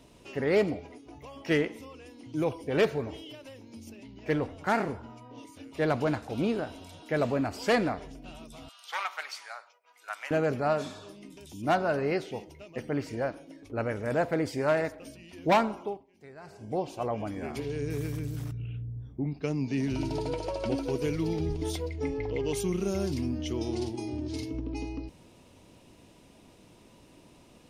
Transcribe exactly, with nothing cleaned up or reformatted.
creemos que los teléfonos, que los carros, que las buenas comidas, que las buenas cenas son la felicidad. La verdad, nada de eso es felicidad. La verdadera felicidad es cuánto te das vos a la humanidad. Un candil, mojo de luz, todo su rancho.